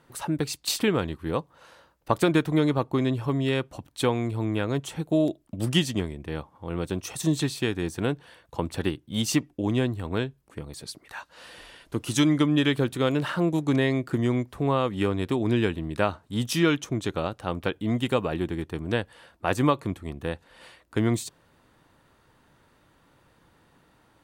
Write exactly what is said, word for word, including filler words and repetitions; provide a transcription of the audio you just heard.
삼백십칠 일 만이고요. 박 전 대통령이 받고 있는 혐의의 법정 형량은 최고 무기징역인데요. 얼마 전 최순실 씨에 대해서는 검찰이 이십오 년형을 구형했었습니다. 또 기준금리를 결정하는 한국은행 금융통화위원회도 오늘 열립니다. 이주열 총재가 다음 달 임기가 만료되기 때문에 마지막 금통인데 금융시장